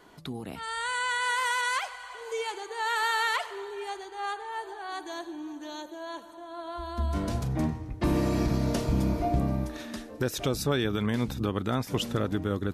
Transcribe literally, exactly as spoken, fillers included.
deset časova i jedan minut. Dobar dan, slušajte Radio Beograd